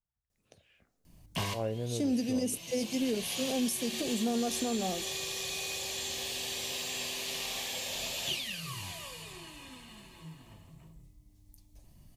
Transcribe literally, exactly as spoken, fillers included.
Aynen öyle Şimdi bir şu anda. mesleğe giriyorsun, o meslekte uzmanlaşman lazım.